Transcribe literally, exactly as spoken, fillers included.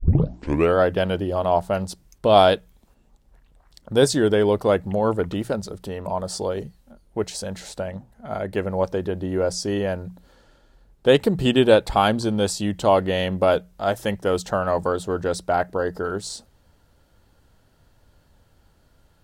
to their identity on offense. But this year they look like more of a defensive team, honestly, which is interesting, uh, given what they did to U S C. And they competed at times in this Utah game, but I think those turnovers were just backbreakers.